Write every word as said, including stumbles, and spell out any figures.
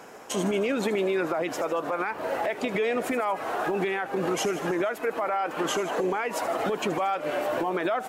Os meninos e meninas da Rede Estadual do Paraná é que ganham no final. Vão ganhar com professores melhores preparados, professores com mais motivados, com a melhor